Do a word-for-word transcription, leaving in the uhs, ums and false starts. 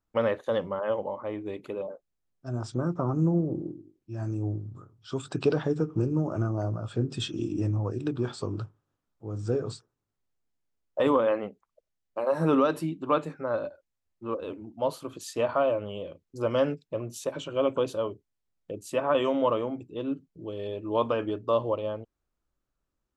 ما انا يتخانق معاهم او حاجه زي كده يعني. انا سمعت عنه يعني، وشفت كده حتت منه، انا ما ما فهمتش ايه يعني، هو ايه اللي بيحصل ده؟ هو ازاي اصلا؟ ايوه يعني، يعني احنا دلوقتي دلوقتي احنا دلو- مصر في السياحه، يعني زمان كانت السياحه شغاله كويس قوي. كانت السياحه يوم ورا يوم بتقل والوضع بيتدهور يعني.